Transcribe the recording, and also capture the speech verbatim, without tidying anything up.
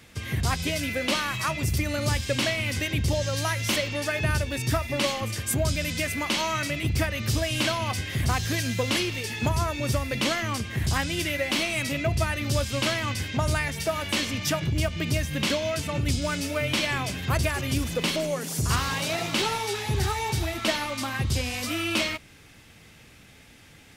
I can't even lie, I was feeling like the man. Then he pulled a lightsaber right out of his coveralls, swung it against my arm and he cut it clean off. I couldn't believe it, my arm was on the ground. I needed a hand and nobody was around. My last thoughts is he choked me up against the doors. Only one way out, I gotta use the force. I am going home without my candy.